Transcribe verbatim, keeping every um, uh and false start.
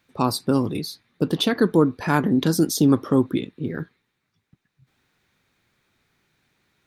possibilities, but the checkerboard pattern doesn't seem appropriate here.